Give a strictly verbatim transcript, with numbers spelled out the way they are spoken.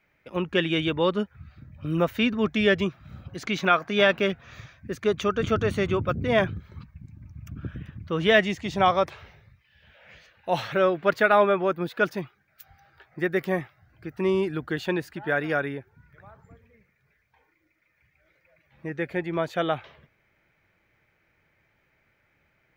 उनके लिए ये बहुत मुफीद बूटी है जी। इसकी शनाख्ती है कि इसके छोटे छोटे से जो पत्ते हैं, तो यह है जी इसकी शनाख्त। और ऊपर चढ़ा हूँ मैं बहुत मुश्किल से, ये देखें कितनी लोकेशन इसकी प्यारी आ रही है। ये देखें जी माशाल्लाह।